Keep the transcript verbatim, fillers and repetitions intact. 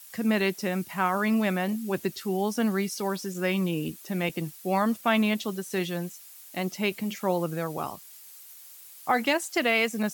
committed to empowering women with the tools and resources they need to make informed financial decisions and take control of their wealth. Our guest today is an